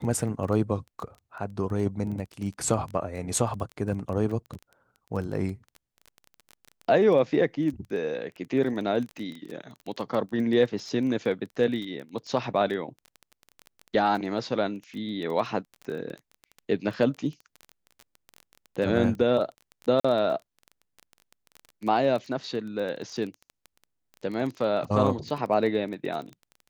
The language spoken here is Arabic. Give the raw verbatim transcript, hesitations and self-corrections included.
مثلا قرايبك، حد قريب منك ليك صاحبك، يعني صاحبك كده من قرايبك ولا ايه؟ ايوه، في اكيد آه، كتير من عيلتي آه، متقاربين ليا في السن، فبالتالي متصاحب عليهم. يعني مثلا في واحد آه، ابن خالتي. تمام. تمام. ده معايا في نفس ال- السن. تمام. ف... فانا اه. متصاحب عليه جامد يعني.